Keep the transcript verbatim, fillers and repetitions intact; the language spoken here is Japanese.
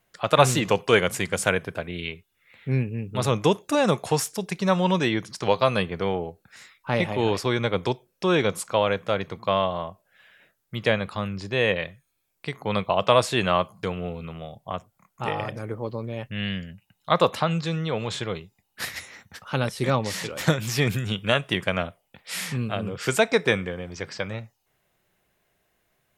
新しいドット絵が追加されてたり、うんうんうん、まあそのドット絵のコスト的なもので言うとちょっと分かんないけど、はいはいはい、結構そういうなんかドット絵が使われたりとかみたいな感じで結構なんか新しいなって思うのもあって、ああなるほどね、うん、あとは単純に面白い話が面白い単純になんていうかな、うんうん、あのふざけてんだよねめちゃくちゃね。